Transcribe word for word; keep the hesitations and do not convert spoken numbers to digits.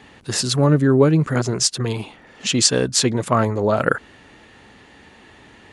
"This is one of your wedding presents to me," she said, signifying the ladder.